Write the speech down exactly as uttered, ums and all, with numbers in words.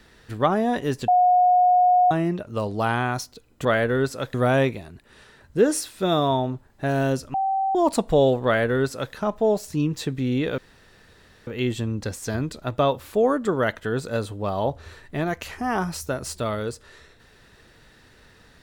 Raya is to find the last Riders of Dragon. This film has multiple writers. A couple seem to be of Asian descent, about four directors as well, and a cast that stars